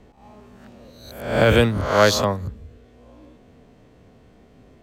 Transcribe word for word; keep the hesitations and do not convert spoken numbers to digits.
Evan Wysong.